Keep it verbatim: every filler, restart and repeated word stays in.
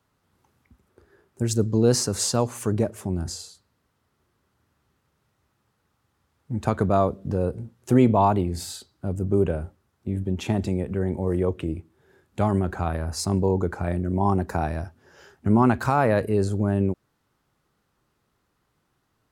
There's the bliss of self-forgetfulness. We talk about the three bodies of the Buddha. You've been chanting it during Oryoki. Dharmakaya, Sambhogakaya, Nirmanakaya. Nirmanakaya is when